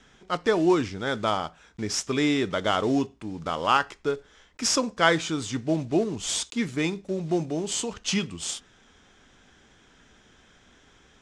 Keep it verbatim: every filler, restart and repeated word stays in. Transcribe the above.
até hoje, né, da Nestlé, da Garoto, da Lacta, que são caixas de bombons que vêm com bombons sortidos.